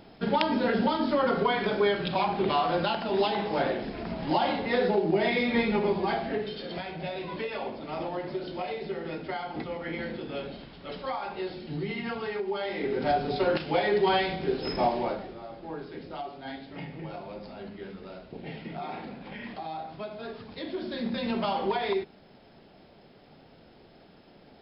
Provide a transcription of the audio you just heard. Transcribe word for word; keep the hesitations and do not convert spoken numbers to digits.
There's one, there's one sort of wave that we haven't talked about, and that's a light wave. Light is a waving of electric and magnetic fields. In other words, this laser that travels over here to the, the front is really a wave. It has a certain wavelength. It's about, what, uh, four to six thousand angstroms? Well, let's not even get into that. Uh, uh, but the interesting thing about waves